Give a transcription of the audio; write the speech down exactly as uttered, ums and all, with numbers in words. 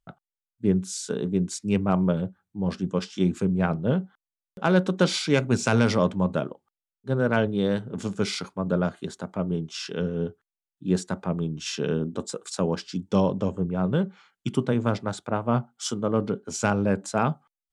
więc, więc nie mamy możliwości jej wymiany, ale to też jakby zależy od modelu. Generalnie w wyższych modelach jest ta pamięć, jest ta pamięć do, w całości do, do wymiany i tutaj ważna sprawa, Synology zaleca